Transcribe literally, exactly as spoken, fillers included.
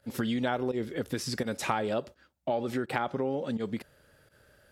for you, Natalie, if, if this is going to tie up all of your capital and you'll be